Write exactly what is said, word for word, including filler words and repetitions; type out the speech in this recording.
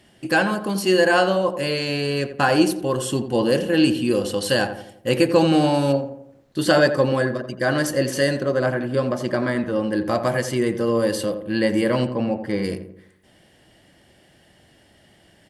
Vaticano es considerado eh, país por su poder religioso, o sea, es que como tú sabes, como el Vaticano es el centro de la religión básicamente, donde el Papa reside y todo eso, le dieron como que